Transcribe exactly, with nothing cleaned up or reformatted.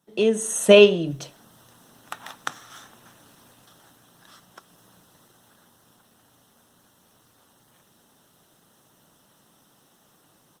is saved.